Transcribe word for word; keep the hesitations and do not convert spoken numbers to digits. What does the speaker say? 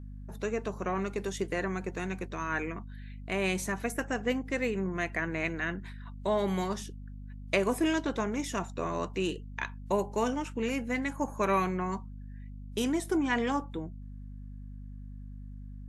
αυτό για το χρόνο και το σιδέρωμα και το ένα και το άλλο. Ε, σαφέστατα δεν κρίνουμε κανέναν, όμως εγώ θέλω να το τονίσω αυτό, ότι ο κόσμος που λέει δεν έχω χρόνο είναι στο μυαλό του.